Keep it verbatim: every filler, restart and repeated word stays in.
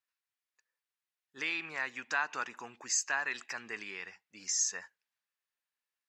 Lei mi ha aiutato a riconquistare il candeliere, disse.